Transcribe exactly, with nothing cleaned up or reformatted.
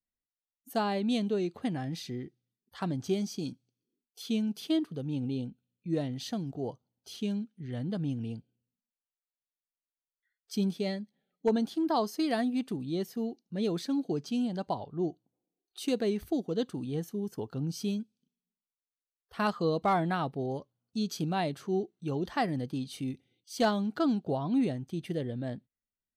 在面对困难时，他们坚信听天主的命令远胜过听人的命令。今天我们听到，虽然与主耶稣没有生活经验的保禄，却被复活的主耶稣所更新。他和巴尔纳伯一起迈出犹太人的地区，向更广远地区的人们